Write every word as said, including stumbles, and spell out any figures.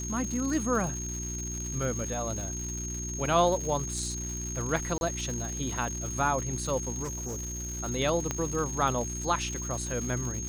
My deliverer, murmured Eleanor, when all at once the recollection that he had avowed himself a Rookwood and the elder brother of Ranulf flashed across her memory.